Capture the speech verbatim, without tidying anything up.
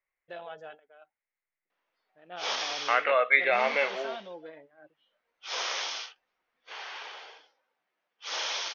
वहाँ जाने का, है ना। और हाँ तो अभी जहाँ गर्मी में मैं हूँ, परेशान हो गए हैं यार।